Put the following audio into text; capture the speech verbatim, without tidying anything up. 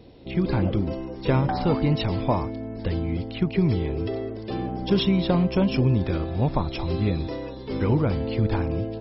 Q 弹度加侧边强化等于 Q Q 棉。这是一张专属你的魔法床垫，柔软 Q 弹。